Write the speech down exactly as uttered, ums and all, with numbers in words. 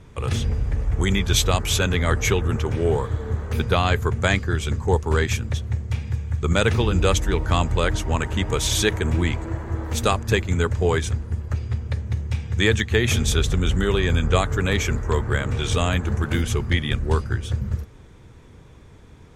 us. We need to stop sending our children to war, to die for bankers and corporations. The medical-industrial complex want to keep us sick and weak. Stop taking their poison. The education system is merely an indoctrination program designed to produce obedient workers.